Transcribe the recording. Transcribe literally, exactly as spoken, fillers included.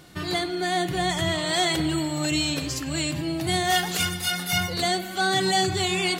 لما بقى له ريش وجناح لف على غير